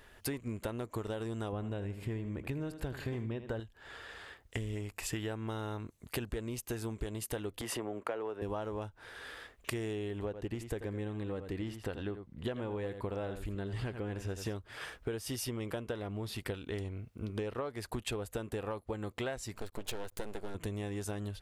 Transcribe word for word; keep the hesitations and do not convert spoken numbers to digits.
Estoy intentando acordar de una banda de heavy metal, que no es tan heavy metal, eh, que se llama, que el pianista es un pianista loquísimo, un calvo de barba, que el baterista cambiaron el baterista, lo, ya me voy a acordar al final de la conversación, pero sí, sí, me encanta la música, eh, de rock escucho bastante rock, bueno, clásico escucho bastante cuando tenía diez años,